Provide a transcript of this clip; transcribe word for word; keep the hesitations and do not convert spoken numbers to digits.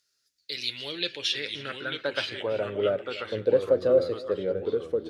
El inmueble posee una planta casi cuadrangular, con tres fachadas exteriores.